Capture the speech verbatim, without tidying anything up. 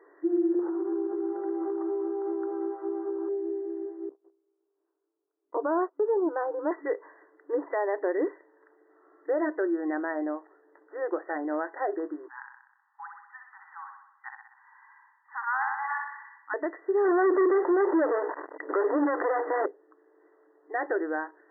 おばはすぐに参ります、ミスターナトル。ベラという名前のじゅうごさいの若いベビーは、私がお相手いたしますので、ご尽力ください。ナトルは